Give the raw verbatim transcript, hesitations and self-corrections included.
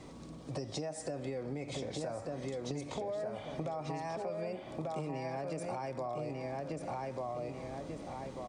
the gist of your mixture. So of your just mixture. pour so about just half pour of it about in there. I just eyeball it. In there, I just eyeball it. I just eyeball.